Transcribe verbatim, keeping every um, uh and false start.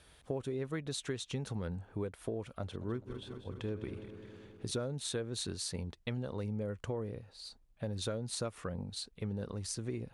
For to every distressed gentleman who had fought unto Rupert or Derby, his own services seemed eminently meritorious, and his own sufferings eminently severe.